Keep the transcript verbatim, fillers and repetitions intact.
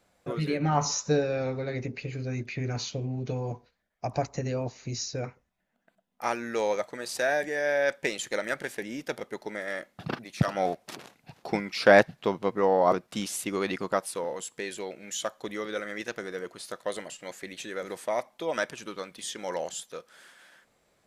La serie Così. Must, quella che ti è piaciuta di più in assoluto, a parte The Office. Allora, come serie, penso che la mia preferita, proprio come, diciamo, concetto proprio artistico, che dico, cazzo, ho speso un sacco di ore della mia vita per vedere questa cosa, ma sono felice di averlo fatto. A me è piaciuto tantissimo Lost.